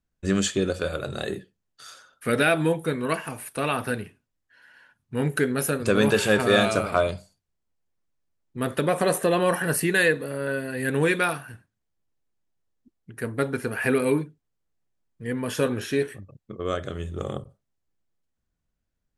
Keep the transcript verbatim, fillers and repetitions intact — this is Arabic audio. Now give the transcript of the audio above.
دي مشكلة فعلا، ايوه. فده ممكن نروحها في طلعة تانية. ممكن مثلا طب انت نروح، شايف ايه انسب حاجة؟ آه، ما انت بقى خلاص طالما رحنا سينا يبقى يا نويبع. الكامبات بتبقى حلوة قوي. يا اما شرم الشيخ. بقى جميل اه.